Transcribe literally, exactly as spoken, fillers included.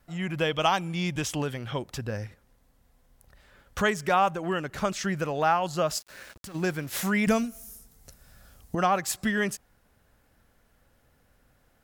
you today, but I need this living hope today. Praise God that we're in a country that allows us to live in freedom. We're not experiencing